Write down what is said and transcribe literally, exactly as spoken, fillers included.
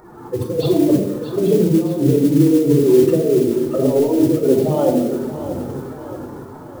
Especially, especially young, that you're able to recover a long period of time.